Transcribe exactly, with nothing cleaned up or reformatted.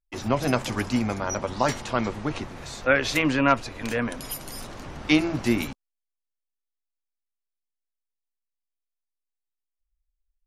is not enough to redeem a man of a lifetime of wickedness. Though it seems enough to condemn him. Indeed.